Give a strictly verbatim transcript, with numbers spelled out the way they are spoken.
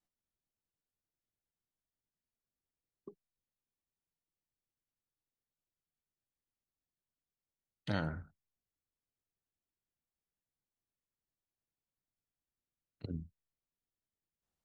À. Ừ.